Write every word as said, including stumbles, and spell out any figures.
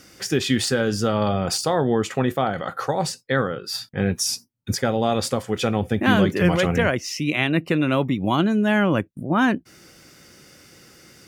Next issue says uh, Star Wars twenty-five Across Eras, and it's it's got a lot of stuff which I don't think yeah, you like too much right on there. Here. I see Anakin and Obi-Wan in there. Like what?